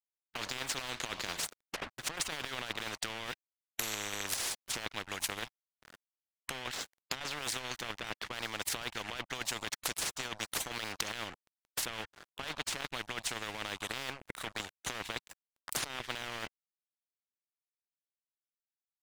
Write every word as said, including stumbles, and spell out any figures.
of the Insulin podcast. The first thing I do when I get in the door is check my blood sugar. But as a result of that twenty minute cycle, my blood sugar could still be coming down. So I could check my blood sugar when I get in. It could be perfect. Half an hour